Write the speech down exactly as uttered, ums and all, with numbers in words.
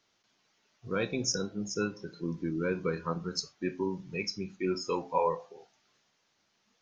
Writing sentences that will be read by hundreds of people makes me feel so powerful.